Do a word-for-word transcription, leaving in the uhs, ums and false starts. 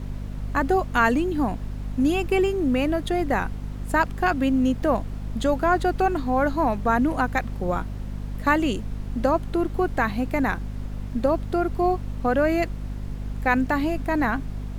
ᱟᱫᱚ ᱟᱹᱞᱤᱧ ᱦᱚᱸ ᱱᱤᱭᱟᱹ ᱜᱮᱞᱤᱧ ᱢᱮᱱ ᱚᱪᱚᱭᱮᱫᱟ, ᱥᱟᱵ ᱠᱟᱜ ᱵᱤᱱ ᱱᱤᱛᱚᱜ ᱡᱚᱜᱟᱣ ᱡᱚᱛᱚᱱ ᱦᱚᱲ ᱦᱚᱸ ᱵᱟᱹᱱᱩᱜ ᱟᱠᱟᱫ ᱠᱚᱣᱟ, ᱠᱷᱟᱹᱞᱤ ᱫᱚᱯᱛᱚᱨ ᱠᱚ ᱛᱟᱦᱮᱸ ᱠᱟᱱᱟ, ᱫᱚᱯᱛᱚᱨ ᱠᱚ ᱦᱚᱨᱦᱚᱭᱮᱫ ᱠᱟᱱ ᱛᱟᱦᱮᱸ ᱠᱟᱱᱟ᱾